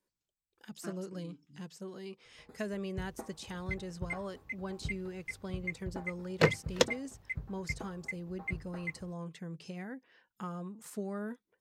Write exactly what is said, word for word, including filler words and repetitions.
Absolutely. Absolutely. Because I mean, that's the challenge as well. It, once you explained in terms of the later stages, most times they would be going into long-term care um, for